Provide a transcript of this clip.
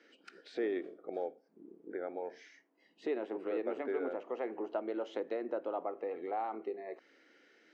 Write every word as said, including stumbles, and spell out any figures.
Sí, como, digamos... Sí, nos influyen, nos influyen muchas cosas, incluso también los setenta, toda la parte del glam, tiene...